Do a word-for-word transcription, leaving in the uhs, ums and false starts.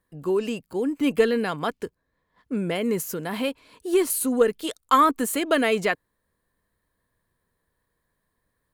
گولی کو نگلنا مت۔ میں نے سنا ہے یہ سور کی آنت سے بنائی جاتی